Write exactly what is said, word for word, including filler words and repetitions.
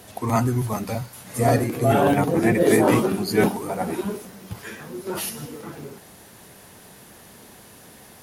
Ku ruhande rw'u Rwanda ryari riyobowe na Col Fred Uziraguharara